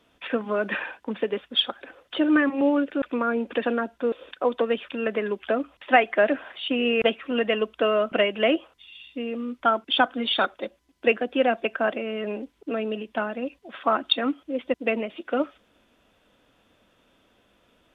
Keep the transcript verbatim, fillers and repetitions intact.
să văd cum se desfășoară. Cel mai mult m-a impresionat autovehiculele de luptă, Striker și vehiculele de luptă Bradley și TAP șaptezeci și șapte. Pregătirea pe care noi militari o facem este benefică.